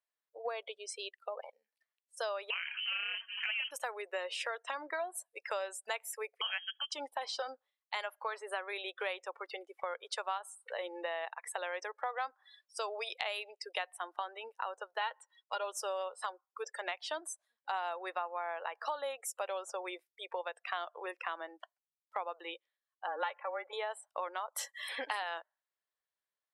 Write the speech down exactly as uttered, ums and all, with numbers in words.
where do you see it going? So yeah, to start with the short-term goals, because next week we have a coaching session, and of course it's a really great opportunity for each of us in the accelerator program. So we aim to get some funding out of that, but also some good connections uh, with our like colleagues, but also with people that can, will come and probably uh, like our ideas or not. uh,